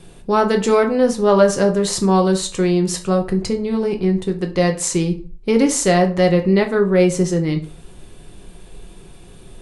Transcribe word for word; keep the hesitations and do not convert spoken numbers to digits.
While the Jordan as well as other smaller streams flow continually into the Dead Sea, it is said that it never raises an inch.